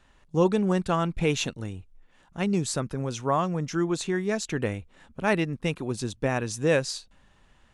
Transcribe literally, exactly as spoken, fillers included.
Logan went on patiently. I knew something was wrong when Drew was here yesterday, but I didn't think it was as bad as this.